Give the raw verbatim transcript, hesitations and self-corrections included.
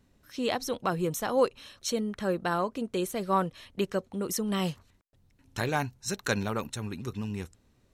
khi áp dụng bảo hiểm xã hội. Trên thời báo Kinh tế Sài Gòn đề cập nội dung này. Thái Lan rất cần lao động trong lĩnh vực nông nghiệp.